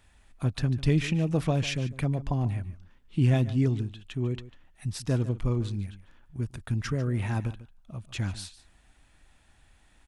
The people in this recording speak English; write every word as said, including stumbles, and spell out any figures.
A temptation of the flesh had come upon him. He had yielded to it instead of opposing it with the contrary habit of chess.